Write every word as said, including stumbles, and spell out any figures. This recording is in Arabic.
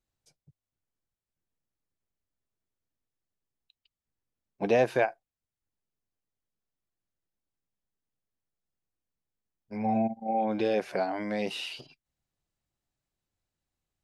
مدافع. مدافع ماشي.